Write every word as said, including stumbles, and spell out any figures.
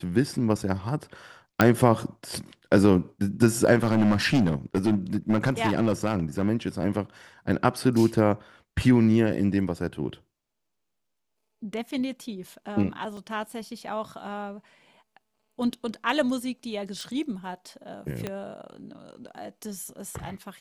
Wissen, was er hat, einfach, also das ist einfach eine Maschine. Also man kann es nicht Ja, anders sagen. Dieser Mensch ist einfach ein absoluter Pionier in dem, was er tut. definitiv. Ähm, Hm. Also tatsächlich auch äh, und, und alle Musik, die er geschrieben hat, äh, Ja. für äh, das ist einfach